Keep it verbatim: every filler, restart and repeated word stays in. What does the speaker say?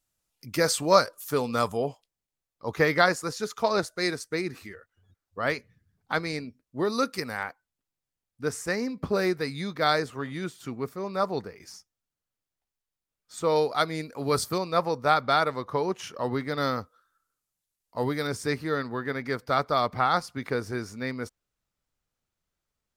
guess what, Phil Neville? Okay, guys, let's just call a spade a spade here, right? I mean, we're looking at the same play that you guys were used to with Phil Neville days. So, I mean, was Phil Neville that bad of a coach? Are we gonna, are we gonna sit here and we're gonna give Tata a pass because his name is